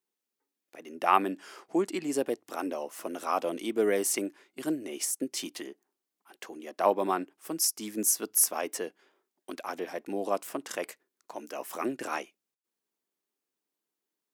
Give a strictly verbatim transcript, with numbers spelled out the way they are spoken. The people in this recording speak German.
Bei den Damen holt Elisabeth Brandau von Radon Ebe Racing ihren nächsten Titel. Antonia Daubermann von Stevens wird Zweite und Adelheid Morath von Trek kommt auf Rang drei.